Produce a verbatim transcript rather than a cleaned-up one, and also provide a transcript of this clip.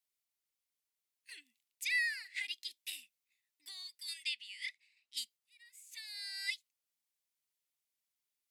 じゃあ張り切って合コンデビューいってらっしゃい。